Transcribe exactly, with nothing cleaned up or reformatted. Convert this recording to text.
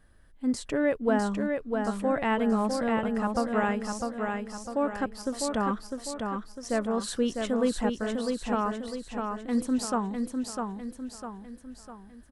And stir it well, and stir it well before adding well, also adding a cup also of rice, cup of rice four cups of stock, of stock several sweet several chili peppers, chili peppers chopped, and some salt, and some salt, and some salt, and some salt.